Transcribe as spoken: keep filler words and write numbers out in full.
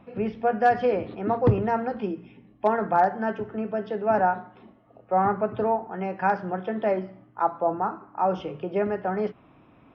quiz સ્પર્ધા છે એમાં કોઈ ઇનામ નથી, પણ ભારતના ચૂંટણી પંચ દ્વારા પ્રમાણપત્રો અને ખાસ મર્ચન્ટાઇઝ આપવામાં આવશે કે જે અમે ત્રણેય